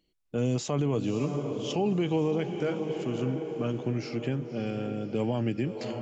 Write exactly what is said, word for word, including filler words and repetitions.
Ee, Saliba diyorum. Sol bek olarak da sözüm ben konuşurken ee, devam edeyim.